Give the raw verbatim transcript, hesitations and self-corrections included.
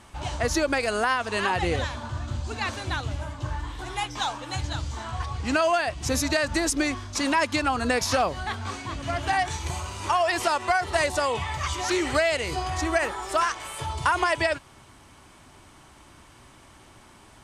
And she'll make it liver than I did. We got ten dollars. The next show, the next show. You know what? Since she just dissed me, she's not getting on the next show. Birthday? Oh, it's her birthday, so she ready. She ready. So I, I might be able to